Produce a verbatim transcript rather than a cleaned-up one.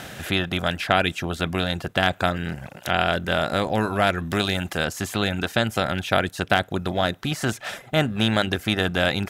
defeated Ivan Šarić, who was a brilliant attack on uh, the, or rather brilliant uh, Sicilian defense on Šarić's attack with the white pieces, and Niemann defeated uh,